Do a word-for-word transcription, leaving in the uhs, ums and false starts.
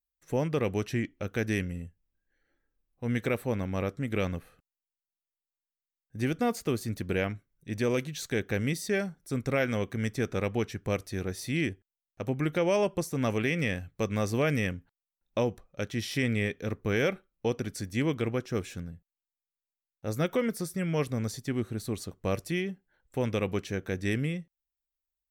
Фонда Рабочей Академии. У микрофона Марат Мигранов. девятнадцатого сентября идеологическая комиссия Центрального комитета Рабочей партии России опубликовала постановление под названием «Об очищении эр пэ эр от рецидива Горбачевщины». Ознакомиться с ним можно на сетевых ресурсах партии, Фонда Рабочей Академии